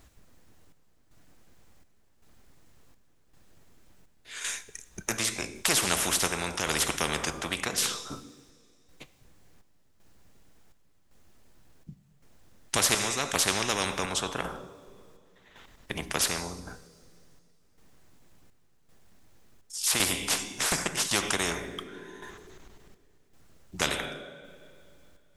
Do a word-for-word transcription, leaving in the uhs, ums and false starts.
Dis- ¿Qué es una fusta de montar? Discúlpame, ¿te, te ubicas? Pasémosla, pasémosla, vam- vamos otra. Vení, pasémosla. Sí, yo creo. Dale.